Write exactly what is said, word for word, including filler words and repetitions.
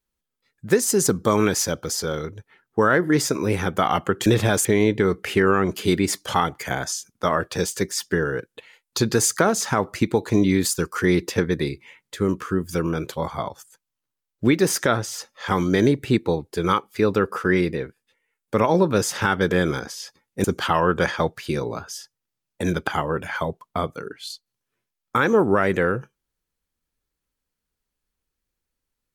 This is a bonus episode where I recently had the opportunity to appear on Katie's podcast, The Artistic Spirit, to discuss how people can use their creativity to improve their mental health. We discuss how many people do not feel they're creative, but all of us have it in us, and the power to help heal us, and the power to help others. I'm a writer,